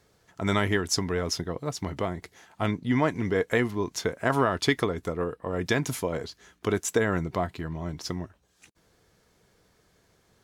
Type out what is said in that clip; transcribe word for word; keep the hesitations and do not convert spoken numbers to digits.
And then I hear it somebody else and go, that's my bank. And you mightn't be able to ever articulate that or, or identify it, but it's there in the back of your mind somewhere.